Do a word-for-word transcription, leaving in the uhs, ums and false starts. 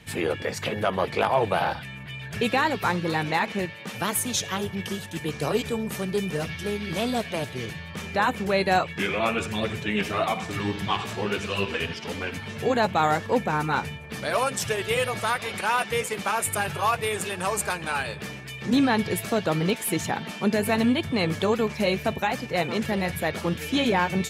Für das können wir mal glauben. Egal ob Angela Merkel. Was ist eigentlich die Bedeutung von dem Wörtchen Lellerbäppel? Darth Vader. Virales Marketing ist ein absolut machtvolles Werbeinstrument. Oder Barack Obama. Bei uns stellt jeder Tag gratis im Pass sein Drahtesel in Hausgang nahe. Niemand ist vor Dominik sicher. Unter seinem Nickname Dodo K verbreitet er im Internet seit rund vier Jahren